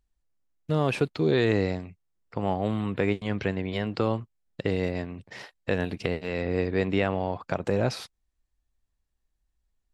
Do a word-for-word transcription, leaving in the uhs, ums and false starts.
No, yo tuve como un pequeño emprendimiento en, en el que vendíamos carteras.